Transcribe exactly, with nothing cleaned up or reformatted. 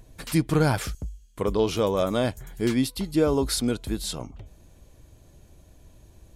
«Ты прав», — продолжала она вести диалог с мертвецом.